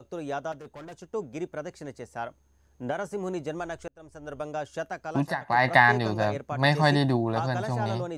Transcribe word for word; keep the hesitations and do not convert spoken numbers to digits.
భక్తులు యాదాద్రి కొండ చుట్టూ గిరి ప్రదక్షిణ చేశారు. నరసింహుని జన్మ నక్షత్రం సందర్భంగా శత కళాశాలలోని